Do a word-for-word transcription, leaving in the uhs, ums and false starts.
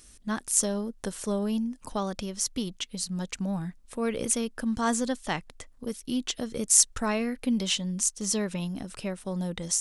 Not so, the flowing quality of speech is much more, for it is a composite effect, with each of its prior conditions deserving of careful notice.